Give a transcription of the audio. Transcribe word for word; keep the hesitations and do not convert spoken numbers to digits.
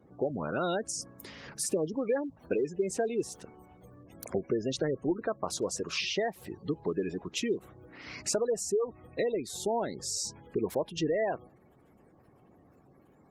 como era antes, o sistema de governo presidencialista. O presidente da República passou a ser o chefe do Poder Executivo, estabeleceu eleições pelo voto direto,